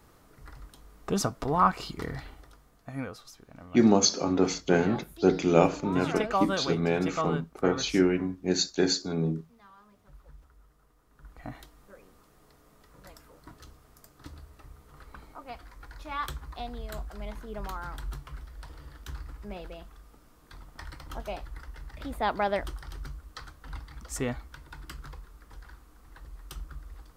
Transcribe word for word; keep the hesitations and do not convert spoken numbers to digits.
There's a block here. I think that was supposed to be there. You must understand that love never keeps a man from pursuing his destiny. Okay. Okay, chat and you, I'm gonna see you tomorrow. Maybe. Okay. Peace out, brother. See ya.